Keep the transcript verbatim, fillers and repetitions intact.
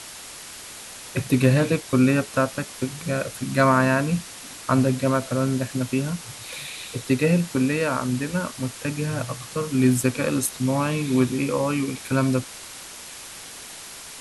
اتجاهات الكلية بتاعتك في الج- في الجامعة يعني، عندك جامعة حلوان اللي احنا فيها. اتجاه الكلية عندنا متجهة أكتر للذكاء الاصطناعي وال إيه آي والكلام ده.